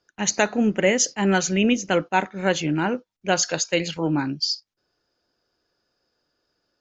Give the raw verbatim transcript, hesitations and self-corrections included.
Està comprès en els límits del Parc Regional dels Castells Romans.